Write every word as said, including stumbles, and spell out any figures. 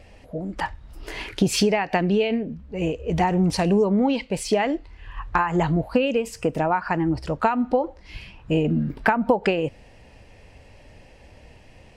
junta. Quisiera también eh, dar un saludo muy especial a las mujeres que trabajan en nuestro campo, eh, campo que